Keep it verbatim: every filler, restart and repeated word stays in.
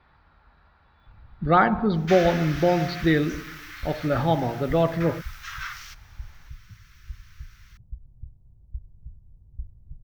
Bryant was born in Bondsdale, Oklahoma, the daughter of